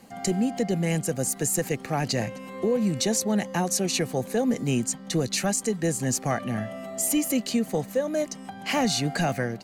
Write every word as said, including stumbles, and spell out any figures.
to meet the demands of a specific project, or you just want to outsource your fulfillment needs to a trusted business partner, C C Q Fulfillment has you covered.